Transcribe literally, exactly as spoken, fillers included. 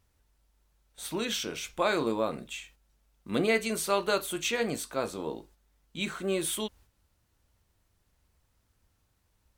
Слышишь, Павел Иванович, мне один солдат сучани сказывал, ихние суд...